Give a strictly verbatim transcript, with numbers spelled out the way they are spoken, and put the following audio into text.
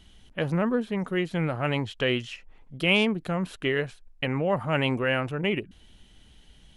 As numbers increase in the hunting stage, game becomes scarce and more hunting grounds are needed.